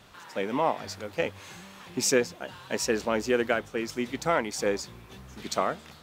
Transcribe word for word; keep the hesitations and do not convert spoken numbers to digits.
play them all. I said, okay. He says, I, I said, as long as the other guy plays lead guitar. And he says, guitar?